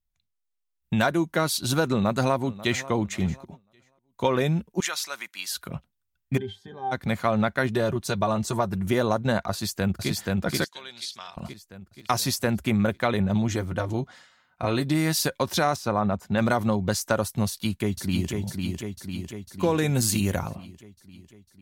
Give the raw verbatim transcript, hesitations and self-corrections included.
Na důkaz zvedl nad hlavu těžkou činku. Colin úžasle vypískl. Když silák nechal na každé ruce balancovat dvě ladné asistentky, asistentky tak se Colin smál. Asistentky mrkaly na muže v davu a Lidie se otřásala nad nemravnou bezstarostností kejtlířů. Colin zíral.